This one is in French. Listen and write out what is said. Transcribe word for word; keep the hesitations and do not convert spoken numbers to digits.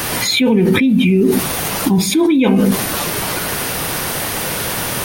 sur le prie-dieu en souriant.